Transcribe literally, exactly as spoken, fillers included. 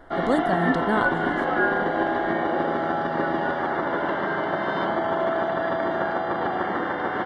The blink iron did not leave.